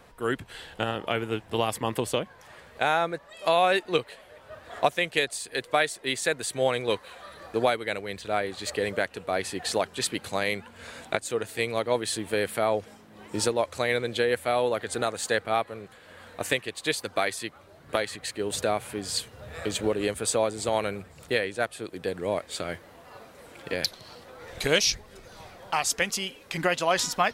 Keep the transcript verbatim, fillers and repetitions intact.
group uh, over the, the last month or so? Um, I look, I think it's it's basically, he said this morning, look, the way we're going to win today is just getting back to basics, like just be clean, that sort of thing. Like obviously V F L is a lot cleaner than G F L, like it's another step up, and I think it's just the basic basic skill stuff is is what he emphasises on, and yeah, he's absolutely dead right. So, yeah. Kirsch? Uh, Spency, congratulations, mate.